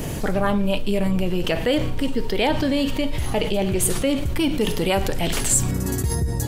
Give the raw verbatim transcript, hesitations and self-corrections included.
Programinė įranga veikia taip, kaip ji turėtų veikti, ar elgiasi taip, kaip ir turėtų elgtis.